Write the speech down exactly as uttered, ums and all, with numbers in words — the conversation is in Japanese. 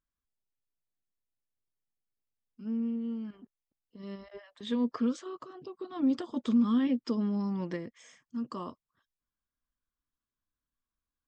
うーん。ええ、私も黒澤監督の見たことないと思うので、なんか